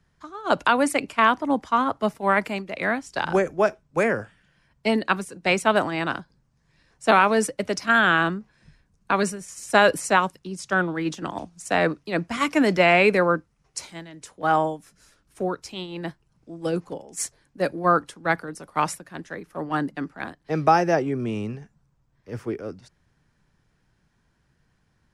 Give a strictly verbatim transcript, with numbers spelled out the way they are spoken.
Pop. I was at Capital Pop before I came to Arista. Wait, what? Where? And I was based out of Atlanta. So I was, at the time, I was a so, Southeastern Regional. So, you know, back in the day, there were ten and twelve, fourteen locals that worked records across the country for one imprint. And by that you mean, if we... Uh,